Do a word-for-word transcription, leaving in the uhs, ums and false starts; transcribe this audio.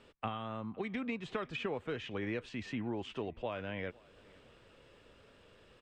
Um, we do need to start the show officially. The F C C rules still apply. Now you got